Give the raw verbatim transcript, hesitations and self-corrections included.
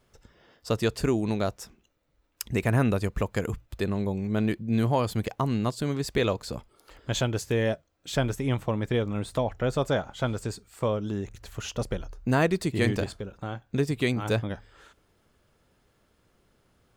Så att jag tror nog att det kan hända att jag plockar upp det någon gång. Men nu, nu har jag så mycket annat som jag vill spela också. Men kändes det, kändes det informigt redan när du startade så att säga? Kändes det för likt första spelet? Nej, det tycker I jag inte. Det, Nej. det tycker jag inte. Nej, okay.